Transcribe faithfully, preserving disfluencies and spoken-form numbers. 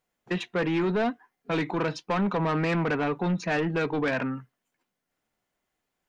mateix període que li correspon com a membre del Consell de Govern.